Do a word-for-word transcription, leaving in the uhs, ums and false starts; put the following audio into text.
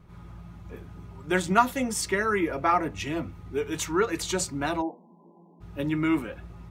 There's nothing scary about a gym. It's really, it's just metal and you move it.